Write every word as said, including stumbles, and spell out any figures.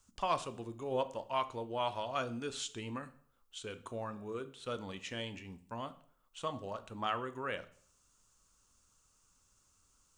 possible to go up the Ocklawaha in this steamer," said Cornwood, suddenly changing front, somewhat to my regret.